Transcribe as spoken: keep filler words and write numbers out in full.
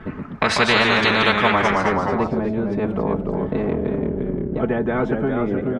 Og så det andet, det er noget, der kommer. Det kan man nyde til efteråret. Og der er selvfølgelig